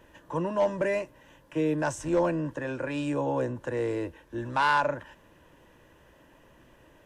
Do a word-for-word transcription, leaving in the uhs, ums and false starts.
con un hombre que nació entre el río, entre el mar,